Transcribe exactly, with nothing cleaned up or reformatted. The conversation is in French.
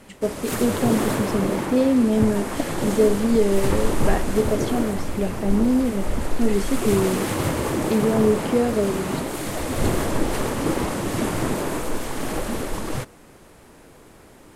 j'ai pas pris autant de responsabilités, même vis-à-vis euh, bah, des patients, mais aussi de leur famille. Moi je sais que ayant le cœur euh,